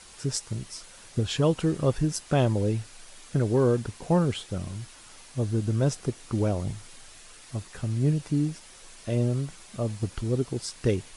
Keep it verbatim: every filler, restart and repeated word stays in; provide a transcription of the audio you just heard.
existence, the shelter of his family, in a word, the cornerstone of the domestic dwelling, of communities, and of the political state.